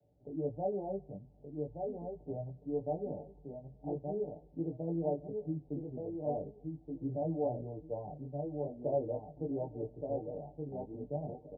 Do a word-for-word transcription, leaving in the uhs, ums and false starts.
But your evaluation, but your evaluation, your evaluation, your evaluation, you evaluate the key features of the You know why you're dying. You know why you're dying. That's pretty obvious. So that's pretty obvious.